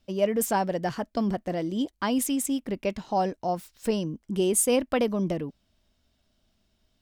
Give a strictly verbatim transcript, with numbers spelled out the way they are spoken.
ಎರಡು ಸಾವಿರದ ಹತ್ತೊಂಬತ್ತರಲ್ಲಿ ICC cricket hall of fame ಗೆ ಸೇರ್ಪಡೆಗೊಂಡರು.